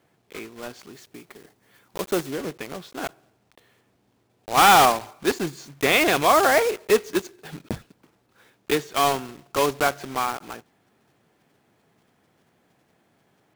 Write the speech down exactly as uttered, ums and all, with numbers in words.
a Leslie speaker. Well, it tells you everything. Oh, snap. Wow. This is, damn, all right. It's, it's, this um goes back to my, my